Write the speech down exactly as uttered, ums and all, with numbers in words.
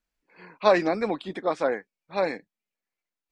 はい、何でも聞いてください。はい。